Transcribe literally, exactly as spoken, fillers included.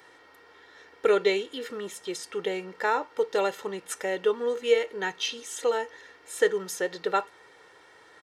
Prodej i v místě Studénka po telefonické domluvě na čísle sedm set dva.